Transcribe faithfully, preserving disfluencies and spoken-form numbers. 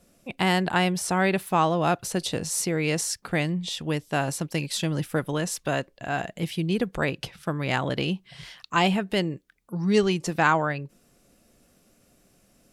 And I am sorry to follow up such a serious cringe with uh, something extremely frivolous, but uh, if you need a break from reality, I have been really devouring